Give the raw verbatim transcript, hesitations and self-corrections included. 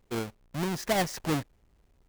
non sta ascoltando